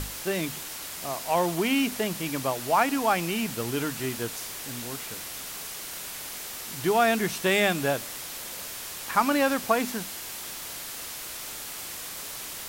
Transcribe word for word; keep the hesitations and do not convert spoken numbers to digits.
think, uh, are we thinking about, why do I need the liturgy that's in worship? Do I understand that, how many other places